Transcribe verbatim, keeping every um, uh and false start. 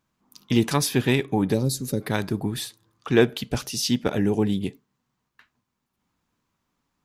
Il est transféré au Darüşşafaka Doğuş, club qui participe à l'Euroligue.